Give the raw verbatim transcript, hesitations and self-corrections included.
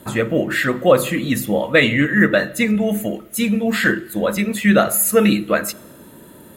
学部是过去一所位于日本京都府京都市左京区的私立短期